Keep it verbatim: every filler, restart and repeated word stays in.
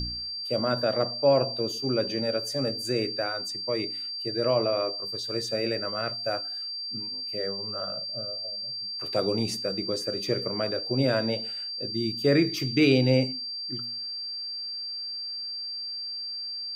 chiamata Rapporto sulla generazione Z, anzi poi chiederò alla professoressa Elena Marta, mh, che è una uh, protagonista di questa ricerca ormai da alcuni anni, eh, di chiarirci bene il